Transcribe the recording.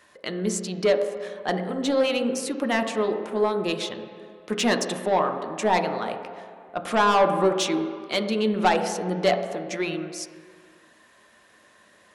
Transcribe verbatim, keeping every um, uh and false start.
and misty depth, an undulating supernatural prolongation, perchance deformed and dragon-like, a proud virtue ending in vice in the depth of dreams.